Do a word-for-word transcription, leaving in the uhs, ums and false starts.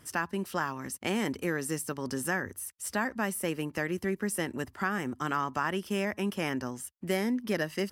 stopping flowers, and irresistible desserts. Start by saving thirty-three percent with Prime on all body care and candles. Then get a fifty